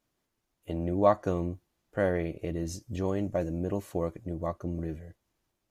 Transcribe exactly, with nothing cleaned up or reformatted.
In Newaukum Prairie it is joined by the Middle Fork Newaukum River.